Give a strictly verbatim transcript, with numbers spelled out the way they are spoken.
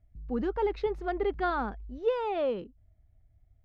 புது கலெக்ஷன்ஸ் வந்திருக்கா, யே!